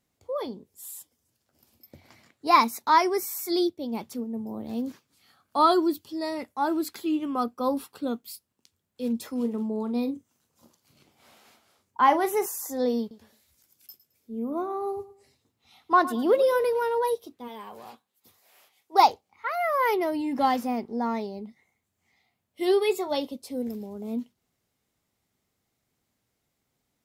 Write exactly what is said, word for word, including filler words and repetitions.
points. Yes, I was sleeping at two in the morning. I was playing. I was cleaning my golf clubs in two in the morning. I was asleep. You all, Monty, you were the only one awake at that hour. Wait, how do I know you guys aren't lying? Who is awake at two in the morning?